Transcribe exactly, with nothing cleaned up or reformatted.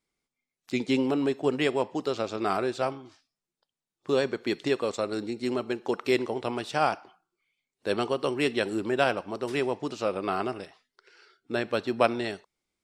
จริงๆมันไม่ควรเรียกว่าพุทธศาสนาด้วยซ้ำเพื่อให้ไปเปรียบเทียบกับศาสนาอื่นจริงๆมันเป็นกฎเกณฑ์ของธรรมชาติแต่มันก็ต้องเรียกอย่างอื่นไม่ได้หรอกมันต้องเรียกว่าพุทธศาสนานั่นแหละในปัจจุบันเนี่ย